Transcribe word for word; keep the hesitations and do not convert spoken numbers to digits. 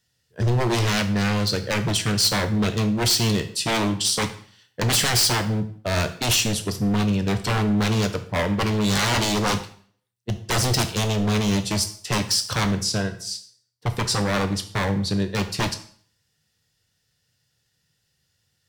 I think what we have now is like everybody's trying to solve money, and we're seeing it too, just like everybody's trying to solve uh, issues with money, and they're throwing money at the problem. But in reality, like, it doesn't take any money. It just takes common sense to fix a lot of these problems, and it, it takes